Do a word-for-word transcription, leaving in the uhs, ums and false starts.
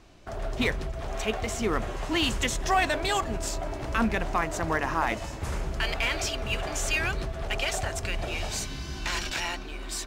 Here, take the serum. Please, destroy the mutants! I'm gonna find somewhere to hide. An anti-mutant serum? I guess that's good news. And bad news.